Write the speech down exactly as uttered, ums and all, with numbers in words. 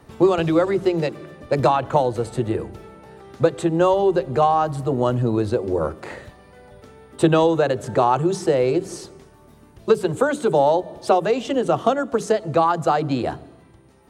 We want to do everything that, that God calls us to do. But to know that God's the one who is at work. To know that it's God who saves. Listen, first of all, salvation is one hundred percent God's idea.